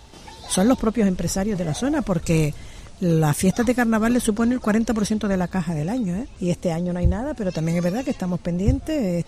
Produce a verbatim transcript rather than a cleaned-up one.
son los propios empresarios de la zona, porque las fiestas de carnaval le supone el cuarenta por ciento de la caja del año, ¿eh? Y este año no hay nada, pero también es verdad que estamos pendientes.